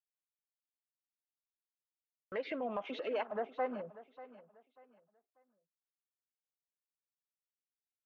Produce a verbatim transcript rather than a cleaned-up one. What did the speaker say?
ماشي، ما هو ما فيش أي أحداث تانية.